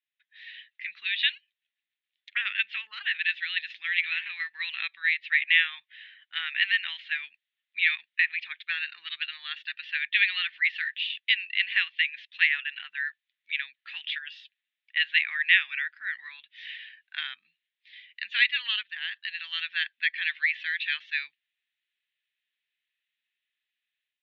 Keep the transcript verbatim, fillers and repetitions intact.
conclusion. Uh, and so a lot of it is really just learning about how our world operates right now. Um, and then also, you know, we talked about it a little bit in the last episode, doing a lot of research in, in how things play out in other, you know, cultures as they are now in our current world. Um, and so I did a lot of that. I did a lot of that, that kind of research. I also